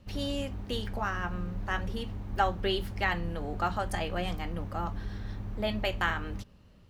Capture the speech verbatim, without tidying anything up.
พี่ตีความตามที่เราบรีฟกันหนูก็เข้าใจว่าอย่างนั้นหนูก็เล่นไปตาม